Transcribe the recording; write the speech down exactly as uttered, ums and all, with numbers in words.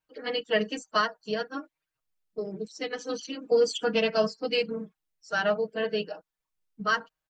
तो मैंने एक लड़के से बात किया था, तो उससे मैं सोच रही हूँ पोस्ट वगैरह का उसको दे दूँ, सारा वो कर देगा। बाकी